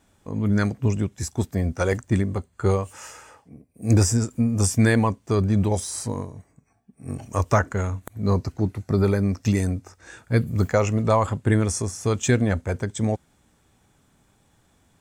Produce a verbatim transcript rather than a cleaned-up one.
дори нямат нужди от изкуствен интелект или пък да си, да си наемат DDoS атака да атакуват определен клиент. Е, да кажем, даваха пример с черния петък, че